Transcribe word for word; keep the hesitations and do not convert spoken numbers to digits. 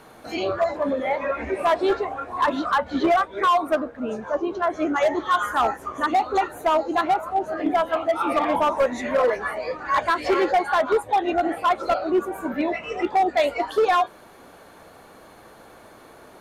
Sim, como mulher, se a gente atingir a causa do crime, se a gente agir na educação, na reflexão e na responsabilização desses homens autores de violência. A cartilha já está disponível no site da Polícia Civil e contém o que é o